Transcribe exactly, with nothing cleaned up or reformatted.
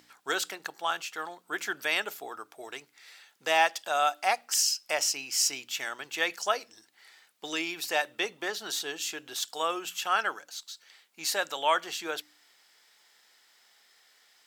Risk and Compliance Journal, Richard Vandeford reporting that uh, ex-S E C Chairman Jay Clayton believes that big businesses should disclose China risks. He said the largest U S